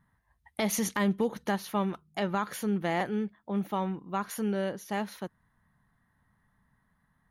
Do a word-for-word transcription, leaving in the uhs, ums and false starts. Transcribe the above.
Es ist ein Buch, das vom Erwachsenwerden und vom wachsenden Selbstvertrauen